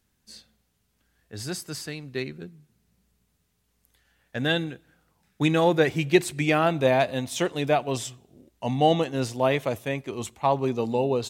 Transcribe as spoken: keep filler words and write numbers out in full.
Is this the same David? And then we know that he gets beyond that, and certainly that was a moment in his life. I think it was probably the lowest